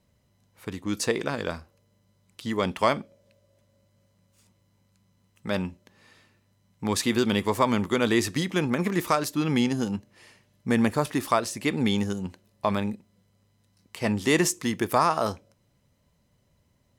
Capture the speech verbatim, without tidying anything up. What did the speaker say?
Fordi Gud taler eller giver en drøm. Man, måske ved man ikke, hvorfor man begynder at læse Bibelen. Man kan blive frelst uden menigheden, men man kan også blive frelst igennem menigheden, og man kan lettest blive bevaret